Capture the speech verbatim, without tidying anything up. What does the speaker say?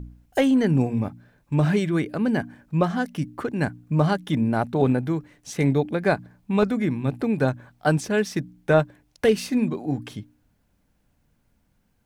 ꯑꯩꯅ ꯅꯣꯡꯃ ꯃꯍꯩꯔꯣꯏ ꯑꯃꯅ ꯃꯍꯥꯛꯀꯤ ꯈꯨꯠꯅ ꯃꯍꯥꯛꯀꯤ ꯅꯥꯇꯣꯟ ꯑꯗꯨ ꯁꯦꯡꯗꯣꯛꯂꯒ ꯃꯗꯨꯒꯤ ꯃꯇꯨꯡꯗ ꯑꯟꯁꯔ ꯁꯤꯠꯇ ꯇꯩꯁꯤꯟꯕ ꯎꯈꯤ꯫